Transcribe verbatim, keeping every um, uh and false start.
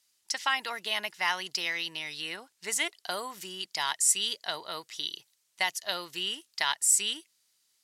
To find Organic Valley Dairy near you, visit o v dot coop. That's o v dot coop.